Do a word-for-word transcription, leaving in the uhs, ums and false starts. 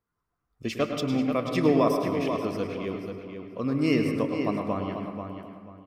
Wyświadczy mu prawdziwą łaskę, jeśli go zabije. On nie jest do opanowania.